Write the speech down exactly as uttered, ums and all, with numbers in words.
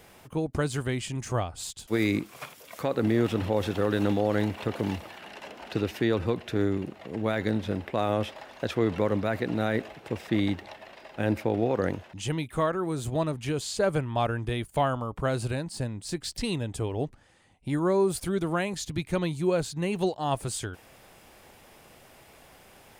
Preservation Trust. We caught the mules and horses early in the morning, took them to the field, hooked to wagons and plows. That's where we brought them back at night for feed and for watering. Jimmy Carter was one of just seven modern-day farmer presidents, and sixteen in total. He rose through the ranks to become a U S naval officer.